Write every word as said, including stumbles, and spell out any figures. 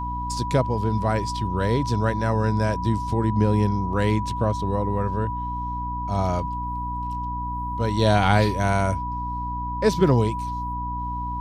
a couple of invites to raids, and right now we're in that do forty million raids across the world or whatever. Uh, but yeah, I uh, it's been a week.